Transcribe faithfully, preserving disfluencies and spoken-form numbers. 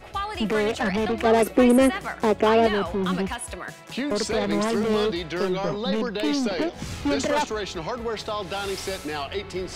de América Latina acaba de publicar Huge savings through Monday during our Labor Day sale. This restoration hardware style dining set now eighteen